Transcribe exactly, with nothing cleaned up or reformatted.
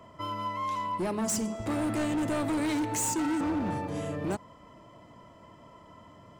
ja ma siit põgeneda võiksin.